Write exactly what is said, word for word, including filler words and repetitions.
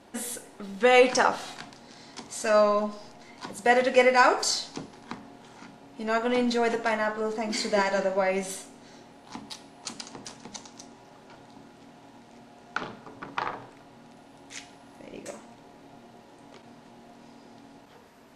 It's very tough, so it's better to get it out. You're not going to enjoy the pineapple thanks to that otherwise. There you go.